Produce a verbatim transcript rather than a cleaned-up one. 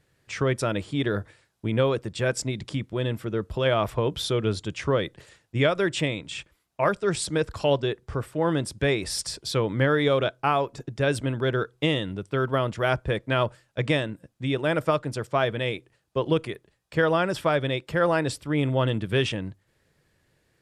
Detroit's on a heater. We know it. The Jets need to keep winning for their playoff hopes. So does Detroit. The other change, Arthur Smith called it performance-based. So Mariota out, Desmond Ridder in, the third-round draft pick. Now, again, the Atlanta Falcons are five and eight, but look at Carolina's five and eight. Carolina's three and one in division.